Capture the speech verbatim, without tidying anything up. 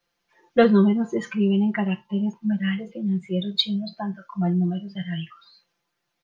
Los números se escriben en caracteres numerales financieros chinos tanto como en números arábigos.